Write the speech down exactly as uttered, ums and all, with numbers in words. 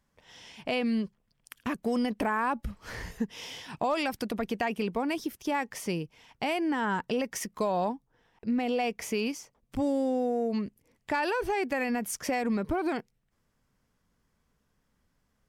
Ε, ακούνε τραπ. Όλο αυτό το πακετάκι λοιπόν έχει φτιάξει ένα λεξικό με λέξεις που καλό θα ήταν να τις ξέρουμε. Πρώτον,